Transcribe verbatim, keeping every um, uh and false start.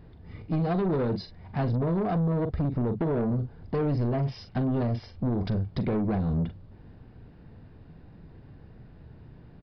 In other words, as more and more people are born, there is less and less water to go round.